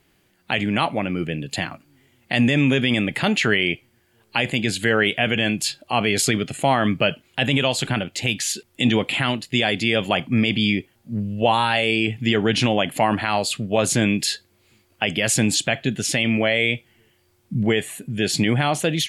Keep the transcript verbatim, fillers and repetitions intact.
I do not want to move into town. And then living in the country, I think, is very evident, obviously, with the farm. But I think it also kind of takes into account the idea of like maybe why the original like farmhouse wasn't, I guess, inspected the same way with this new house that he's